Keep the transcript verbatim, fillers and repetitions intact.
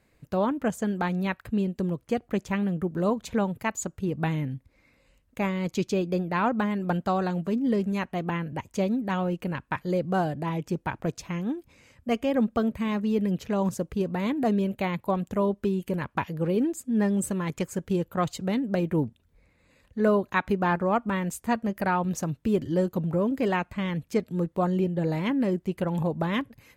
តនប្រសិនបើញ៉ាត់គ្មានទំនុកចិត្តប្រឆាំងនឹងរូបលោកឆ្លងកាត់សភាបានការជជែកដេញដោលបានបន្តឡើងវិញលើញ៉ាត់ដែលបានដាក់ចេញដោយគណៈបក Labor ដែលជាបកប្រឆាំងដែលគេរំពឹងថាវានឹងឆ្លងសភាបានដោយមានការគាំទ្រពីគណៈបក Greens និងសមាជិកសភា Crossbench បីរូបលោកអភិបាលរដ្ឋបានស្ថិតនៅក្រោមសម្ពាធលើគម្រោងកីឡាដ្ឋានជិតមួយពាន់លានដុល្លារនៅទីក្រុង Hobart